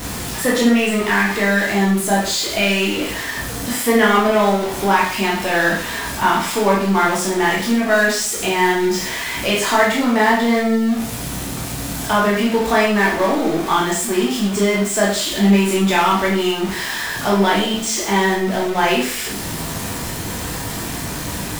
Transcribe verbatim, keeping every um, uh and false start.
such an amazing actor and such a phenomenal Black Panther uh, for the Marvel Cinematic Universe, and it's hard to imagine other people playing that role, honestly. He did such an amazing job bringing a light and a life